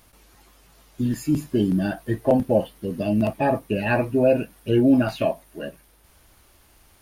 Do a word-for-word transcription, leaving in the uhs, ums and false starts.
Il sistema è composto da una parte hardware e una software.